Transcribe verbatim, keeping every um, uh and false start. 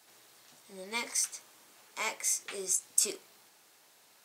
and the next x is two.